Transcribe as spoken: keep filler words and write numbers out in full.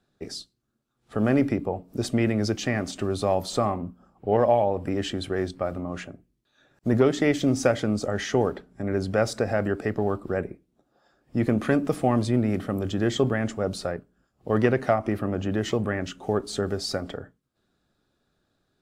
For many people, this meeting is a chance to resolve some or all of the issues raised by the motion. Negotiation sessions are short, and it is best to have your paperwork ready. You can print the forms you need from the Judicial Branch website or get a copy from a Judicial Branch Court Service Center.